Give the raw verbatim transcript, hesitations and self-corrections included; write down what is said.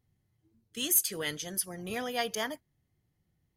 These two engines were nearly identical.